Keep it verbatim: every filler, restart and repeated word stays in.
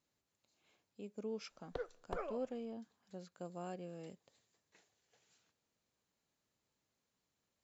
игрушка которая разговаривает